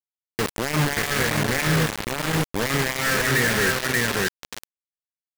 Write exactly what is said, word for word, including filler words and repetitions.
One wire, one, one, one wire on the other, on the other.